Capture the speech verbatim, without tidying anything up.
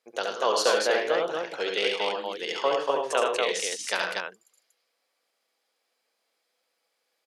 等到上帝安排佢哋可以離開方舟嘅時間。